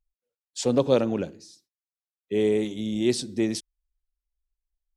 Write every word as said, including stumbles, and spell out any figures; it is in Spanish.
Son dos cuadrangulares. Eh, y es de